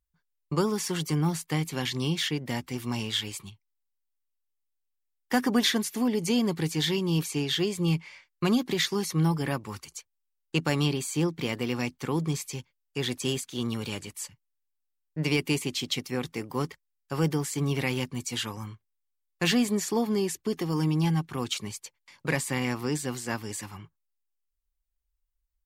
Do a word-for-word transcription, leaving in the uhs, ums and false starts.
было суждено стать важнейшей датой в моей жизни. Как и большинству людей на протяжении всей жизни, мне пришлось много работать и по мере сил преодолевать трудности и житейские неурядицы. две тысячи четвёртый год выдался невероятно тяжелым. Жизнь словно испытывала меня на прочность, бросая вызов за вызовом.